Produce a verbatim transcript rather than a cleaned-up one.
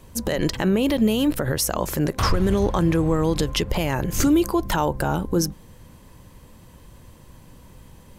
husband and made a name for herself in the criminal underworld of Japan. Fumiko Taoka was